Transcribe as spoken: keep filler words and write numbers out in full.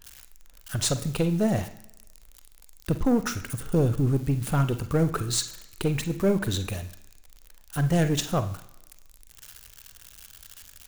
And something came there. The portrait of her who had been found at the broker's came to the broker's again, and there it hung.